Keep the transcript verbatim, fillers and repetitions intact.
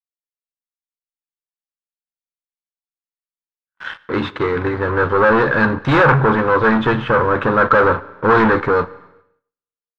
Es que le dicen, me fue antier, cocinó ceviche de chicharrón aquí en la casa. Uy, le quedó